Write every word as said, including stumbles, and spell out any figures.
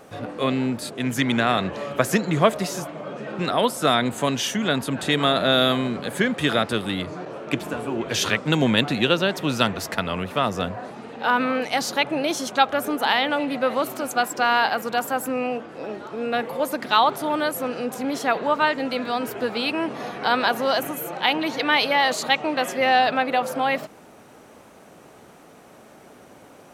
und in Seminaren. Was sind denn die häufigsten Aussagen von Schülern zum Thema ähm, Filmpiraterie? Gibt es da so erschreckende Momente ihrerseits, wo sie sagen, das kann doch nicht wahr sein? Ähm, erschreckend nicht. Ich glaube, dass uns allen irgendwie bewusst ist, was da, also dass das ein, eine große Grauzone ist und ein ziemlicher Urwald, in dem wir uns bewegen. Ähm, also es ist eigentlich immer eher erschreckend, dass wir immer wieder aufs Neue